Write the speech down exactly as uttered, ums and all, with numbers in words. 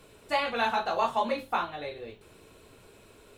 แจ้งไปแล้วครับแต่ว่าเขาไม่ฟังอะไรเลย